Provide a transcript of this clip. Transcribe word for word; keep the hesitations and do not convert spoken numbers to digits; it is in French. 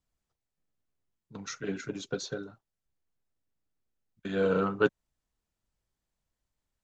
Donc je fais, je fais du spatial là. Et euh, bah,